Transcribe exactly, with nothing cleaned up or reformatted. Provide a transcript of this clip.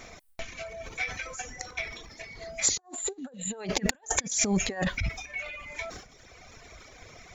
Спасибо, Джой, ты просто супер.